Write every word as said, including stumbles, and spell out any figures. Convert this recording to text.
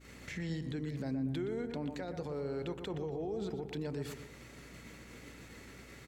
Puis deux mille vingt-deux, dans le cadre d'Octobre Rose, pour obtenir des fonds.